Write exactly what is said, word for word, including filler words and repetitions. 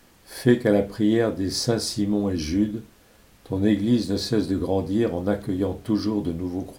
Fais qu'à la prière des saints Simon et Jude, ton Église ne cesse de grandir en accueillant toujours de nouveaux croyants.